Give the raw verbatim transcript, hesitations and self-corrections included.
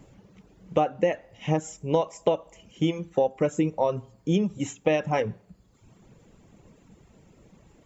but that has not stopped him from pressing on in his spare time.